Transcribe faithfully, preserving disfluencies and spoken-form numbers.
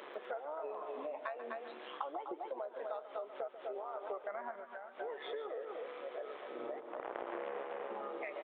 I, I, I like it so much about some stuff. So can I have a shot? Yeah, sure. Okay.